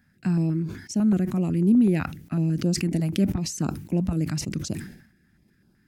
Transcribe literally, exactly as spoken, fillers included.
Ähm, Sanna Rekala oli nimi ja äh, työskentelen Kepassa globaalikasvatuksen